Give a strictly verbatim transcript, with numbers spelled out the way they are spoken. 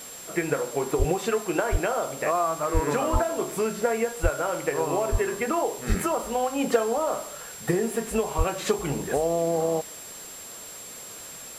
ってんだろこいつ面白くないなみたいな、冗談の通じないやつだなみたいに思われてるけど、実はそのお兄ちゃんは伝説のハガキ職人です。